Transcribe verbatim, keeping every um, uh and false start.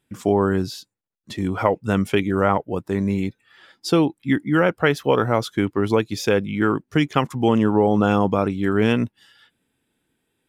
for is to help them figure out what they need. So you're you're at PricewaterhouseCoopers, like you said, you're pretty comfortable in your role now, about a year in.